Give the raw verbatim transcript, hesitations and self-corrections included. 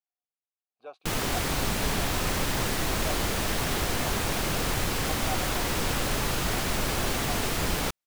जसले